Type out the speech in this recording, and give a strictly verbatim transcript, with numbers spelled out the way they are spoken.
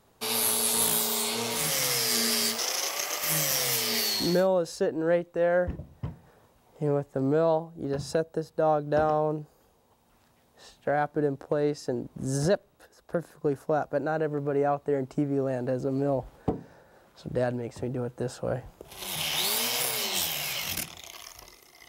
Mill is sitting right there, and with the mill you just set this dog down, strap it in place, and zip, it's perfectly flat. But not everybody out there in T V land has a mill, so Dad makes me do it this way.